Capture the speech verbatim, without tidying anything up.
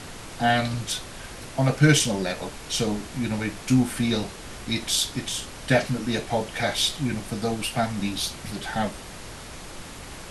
and on a personal level. So, you know, we do feel it's it's definitely a podcast, you know, for those families that have